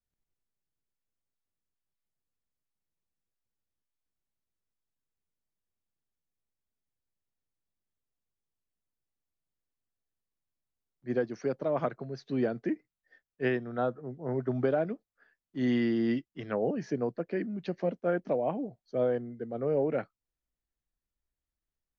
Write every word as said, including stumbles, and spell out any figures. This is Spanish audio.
Mira, yo fui a trabajar como estudiante en una, un, un verano y, y no, y se nota que hay mucha falta de trabajo, o sea, de, de mano de obra.